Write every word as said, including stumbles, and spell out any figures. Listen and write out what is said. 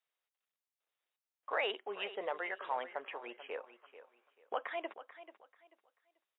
Great, we'll use the number you're calling from to reach you. What kind of, what kind of, what kind of, what kind of